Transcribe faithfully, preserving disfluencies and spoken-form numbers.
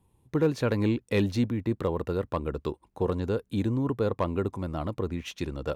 ഒപ്പിടൽ ചടങ്ങിൽ L G B T പ്രവർത്തകർ പങ്കെടുത്തു, കുറഞ്ഞത് ഇരുന്നൂറ് പേർ പങ്കെടുക്കുമെന്നാണ് പ്രതീക്ഷിച്ചിരുന്നത്.